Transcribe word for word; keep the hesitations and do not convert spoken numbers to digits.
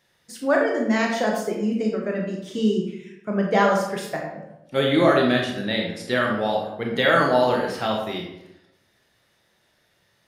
What are the matchups that you think are going to be key from a Dallas perspective? Well, you already mentioned the name. It's Darren Waller. When Darren Waller is healthy,